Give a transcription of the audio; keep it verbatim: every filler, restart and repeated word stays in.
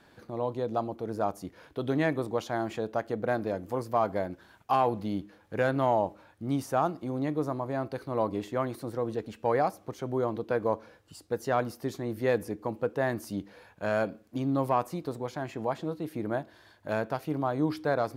technologie dla motoryzacji, to do niego zgłaszają się takie brandy jak Volkswagen, Audi, Renault, Nissan i u niego zamawiają technologię. Jeśli oni chcą zrobić jakiś pojazd, potrzebują do tego specjalistycznej wiedzy, kompetencji, e, innowacji, to zgłaszają się właśnie do tej firmy. E, ta firma już teraz